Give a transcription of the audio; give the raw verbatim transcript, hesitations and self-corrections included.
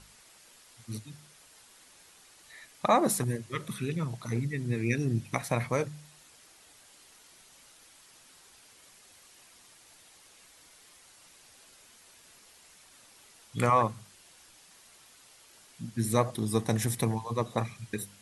بالظبط. اه بس برضه خلينا واقعيين ان الريال مش في احسن احواله. اه بالظبط بالظبط، انا شفت الموضوع ده بصراحه.